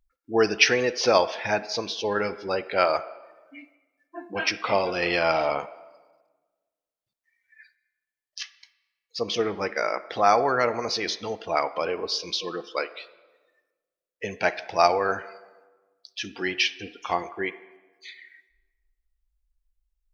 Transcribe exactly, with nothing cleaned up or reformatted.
where the train itself had some sort of like a, what you call a uh, some sort of like a plower. I don't want to say a snow plow, but it was some sort of like impact plower to breach through the concrete.